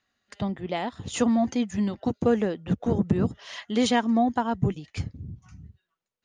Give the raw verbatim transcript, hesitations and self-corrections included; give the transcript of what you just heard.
Rectangulaire, surmonté d'une coupole de courbure légèrement parabolique.